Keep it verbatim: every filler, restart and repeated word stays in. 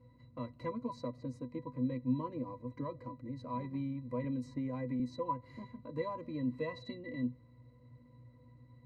uh, chemical substance that people can make money off of, drug companies, mm-hmm. I V, vitamin C, I V, so on. Mm-hmm. uh, they ought to be investing in